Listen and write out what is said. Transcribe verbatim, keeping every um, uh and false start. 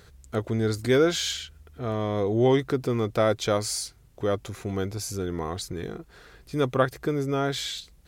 ако не разгледаш а, логиката на тая част, която в момента се занимаваш с нея, ти на практика не знаеш